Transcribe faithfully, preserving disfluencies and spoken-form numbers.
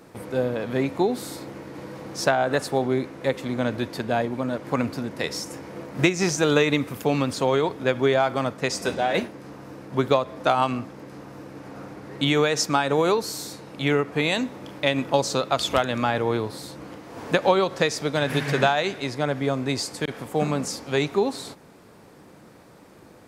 The vehicles. So that's what we're actually going to do today. We're going to put them to the test. This is the leading performance oil that we are going to test today. We got um, U S made oils, European, and also Australian made oils. The oil test we're going to do today is going to be on these two performance vehicles.